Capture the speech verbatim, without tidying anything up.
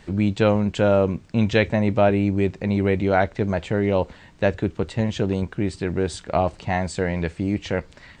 We don't um, inject anybody with any radioactive material that could potentially increase the risk of cancer in the future.